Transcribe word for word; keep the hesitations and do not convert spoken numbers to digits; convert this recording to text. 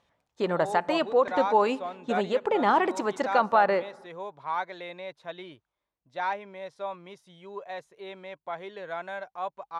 என்னோட சட்டைய போட்டுட்டு போய் இவன் எப்படி நாரடிச்சு வச்சிருக்கான் பாரு. भाग लेने छली जाहि में सो मिस यूएसए में पहिल रनर अप